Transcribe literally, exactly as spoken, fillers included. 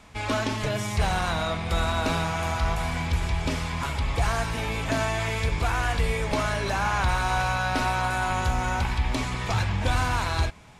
Magkasama, ang dati ay baliwala.